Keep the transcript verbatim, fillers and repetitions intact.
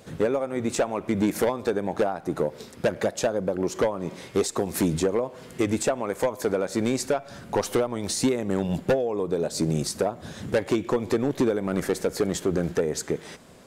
E allora noi diciamo al P D fronte democratico per cacciare Berlusconi e sconfiggerlo, e diciamo alle forze della sinistra costruiamo insieme un polo della sinistra, perché i contenuti delle manifestazioni studentesche